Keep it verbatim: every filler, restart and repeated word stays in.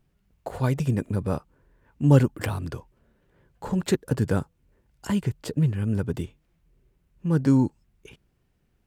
ꯈ꯭ꯋꯥꯏꯗꯒꯤ ꯅꯛꯅꯕ ꯃꯔꯨꯞ ꯔꯥꯝꯗꯣ ꯈꯣꯡꯆꯠ ꯑꯗꯨꯗ ꯑꯩꯒ ꯆꯠꯃꯤꯟꯅꯔꯝꯂꯕꯗꯤ ꯃꯗꯨ